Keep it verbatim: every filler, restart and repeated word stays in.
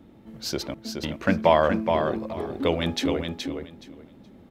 system. The print bar and bar go into, go into it.